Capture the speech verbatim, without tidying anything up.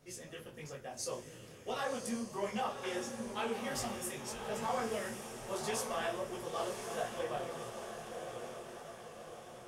and different things like that. So what I would do growing up is I would hear some of these things, because how I learned was just by with a lot of people that play by ear.